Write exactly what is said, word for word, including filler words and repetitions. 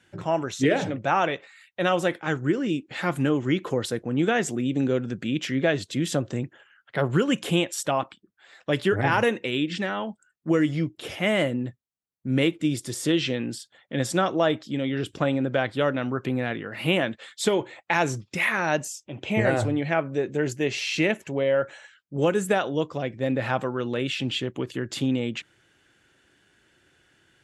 conversation yeah. about it. And I was like, I really have no recourse. Like when you guys leave and go to the beach or you guys do something, like I really can't stop you. Like you're right. at an age now where you can make these decisions. And it's not like, you know, you're just playing in the backyard and I'm ripping it out of your hand. So as dads and parents, yeah. when you have the, there's this shift where, what does that look like then to have a relationship with your teenage